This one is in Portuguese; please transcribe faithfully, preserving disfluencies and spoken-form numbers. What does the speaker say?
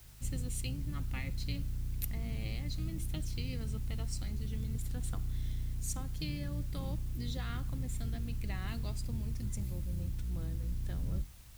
assim na parte é, administrativa, as operações de administração. Só que eu tô já começando a migrar, gosto muito de desenvolvimento humano, então eu